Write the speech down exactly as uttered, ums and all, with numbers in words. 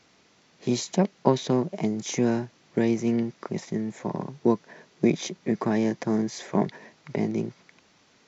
his job also ensures raising for work which requires tons from bending